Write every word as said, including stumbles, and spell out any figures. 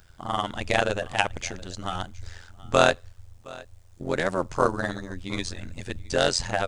Um, I gather that Aperture does not. But whatever program you're using, if it does have